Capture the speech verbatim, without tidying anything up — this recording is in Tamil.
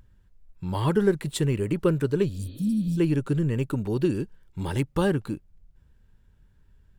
மாடுலர் கிச்சனை ரெடி பண்றதுல இவ்ளோ வேலை இருக்குன்னு நினைக்கும் போது மலைப்பா இருக்கு.